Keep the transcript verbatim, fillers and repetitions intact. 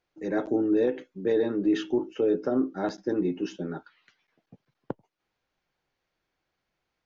Erakundeek beren diskurtsoetan ahazten dituztenak.